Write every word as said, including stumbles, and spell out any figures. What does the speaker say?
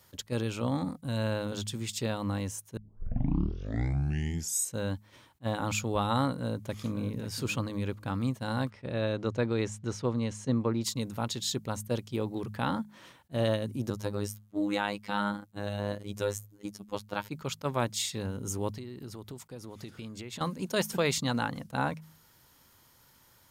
Tyczkę ryżu. Rzeczywiście ona jest z anchois, takimi suszonymi rybkami, tak. Do tego jest dosłownie symbolicznie dwa czy trzy plasterki ogórka i do tego jest pół jajka i to jest, i to potrafi kosztować złoty, złotówkę, złoty pięćdziesiąt i to jest twoje śniadanie, tak.